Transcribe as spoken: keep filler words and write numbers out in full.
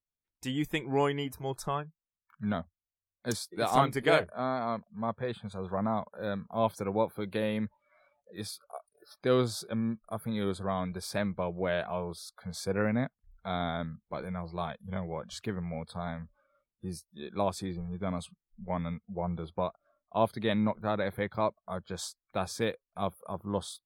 Do you think Roy needs more time? No. It's, it's time um, to go. Yeah, uh, my patience has run out. Um, after the Watford game, it's, there was, um, I think it was around December where I was considering it. Um, but then I was like, you know what, just give him more time. He's last season he done us one wonders, but after getting knocked out of the F A Cup, I just that's it. I've I've lost